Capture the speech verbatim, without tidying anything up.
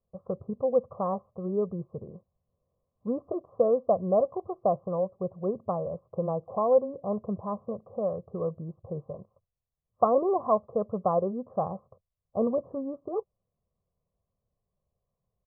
for people with class three obesity. Research shows that medical professionals with weight bias deny quality and compassionate care to obese patients. Finding a healthcare provider you trust and with who you feel